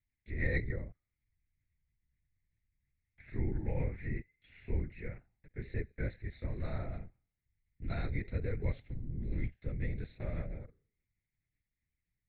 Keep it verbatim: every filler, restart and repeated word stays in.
Hegel, Trulov, Soldier. Depois você pesquisa lá. Na guitarra eu gosto muito também dessa